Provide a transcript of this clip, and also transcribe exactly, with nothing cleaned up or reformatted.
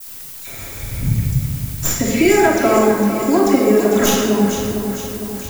София Ротару, лотерея за прошло.